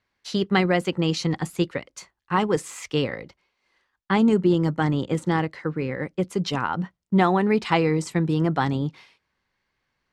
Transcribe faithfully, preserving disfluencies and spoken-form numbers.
keep my resignation a secret. I was scared. I knew being a bunny is not a career, it's a job. No one retires from being a bunny.